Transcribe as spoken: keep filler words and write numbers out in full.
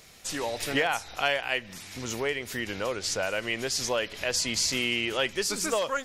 Few alternates. Yeah, I, I was waiting for you to notice that. I mean, this is like S E C. Like this, this is, is the.